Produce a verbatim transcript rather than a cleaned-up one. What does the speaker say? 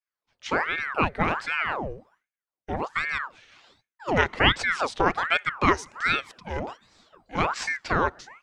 Cheating my grades out. Everything in our grades is just talking about the best gift, and once he talks,